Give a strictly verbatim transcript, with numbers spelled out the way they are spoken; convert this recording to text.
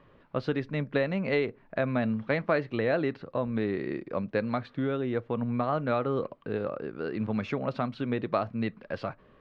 Og så er det sådan en blanding af, at man rent faktisk lærer lidt om, øh, om Danmarks dyrerige og får nogle meget nørdede øh, informationer samtidig med, det er bare sådan lidt, altså,